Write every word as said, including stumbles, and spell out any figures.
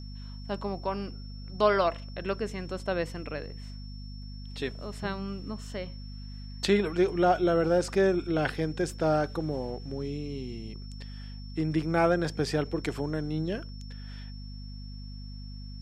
O sea, como con dolor. Es lo que siento esta vez en redes. Sí. O sea, un, no sé. Sí, la, la verdad es que la gente está como muy indignada, en especial porque fue una niña.